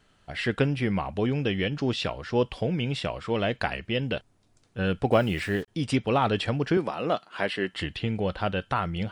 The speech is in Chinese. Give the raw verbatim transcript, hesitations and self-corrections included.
啊，是根据马伯庸的原著小说同名小说来改编的。呃，不管你是一集不落的全部追完了，还是只听过他的大名